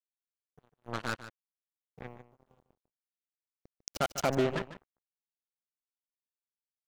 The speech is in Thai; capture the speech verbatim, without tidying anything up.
ชาบูไหม